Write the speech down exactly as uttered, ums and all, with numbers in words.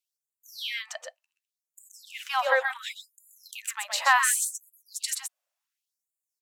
And I feel her in my chest. Just